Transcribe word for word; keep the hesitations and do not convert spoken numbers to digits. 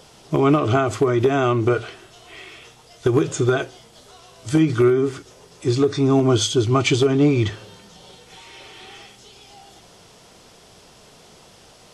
Well, we're not halfway down, but the width of that V-groove is looking almost as much as I need.